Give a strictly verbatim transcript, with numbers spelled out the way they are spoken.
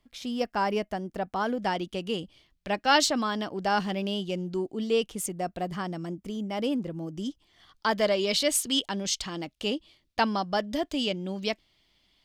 ದ್ವಿಪಕ್ಷೀಯ ಕಾರ್ಯತಂತ್ರ ಪಾಲುದಾರಿಕೆಗೆ ಪ್ರಕಾಶಮಾನ ಉದಾಹರಣೆ ಎಂದು ಉಲ್ಲೇಖಿಸಿದ ಪ್ರಧಾನಮಂತ್ರಿ ನರೇಂದ್ರ ಮೋದಿ, ಅದರ ಯಶಸ್ವಿ ಅನುಷ್ಠಾನಕ್ಕೆ ತಮ್ಮ ಬದ್ಧತೆಯನ್ನು ವ್ಯಕ್ತಪಡಿಸಿದ್ದಾರೆ.